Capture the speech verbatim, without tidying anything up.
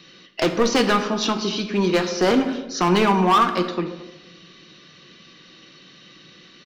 Elle possède un fond scientifique universel, sans néanmoins être